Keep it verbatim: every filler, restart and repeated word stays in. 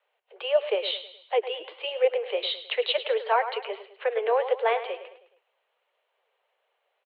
Dealfish, a deep-sea ribbonfish, Trichypterus arcticus, from the North Atlantic.